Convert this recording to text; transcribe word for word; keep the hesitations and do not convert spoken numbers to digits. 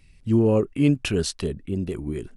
you are interested in the will.